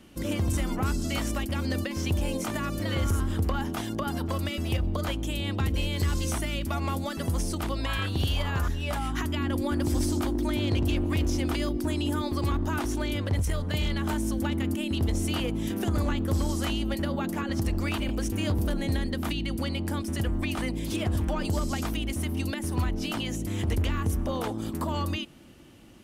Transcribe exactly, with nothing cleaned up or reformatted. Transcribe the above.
Hits and rock this like I'm the best, you can't stop this. But, but, but maybe a bullet can. By then I'll be saved by my wonderful Superman, yeah. I got a wonderful super plan to get rich and build plenty homes on my pop's land. But until then I hustle like I can't even see it. Feeling like a loser even though I college degreed, but still feeling undefeated when it comes to the reason. Yeah, boil you up like fetus if you mess with my genius. The gospel, call me